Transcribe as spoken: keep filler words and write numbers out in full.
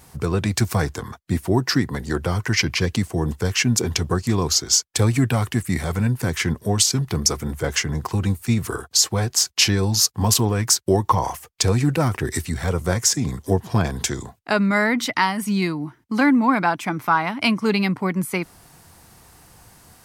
Ability to fight them. Before treatment, your doctor should check you for infections and tuberculosis. Tell your doctor if you have an infection or symptoms of infection, including fever, sweats, chills, muscle aches, or cough. Tell your doctor if you had a vaccine or plan to. Emerge as you. Learn more about Tremfya, including important safety.